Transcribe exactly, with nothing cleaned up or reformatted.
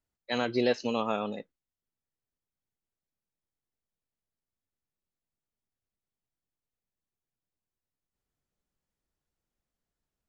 Energy less মনে হয় অনেক।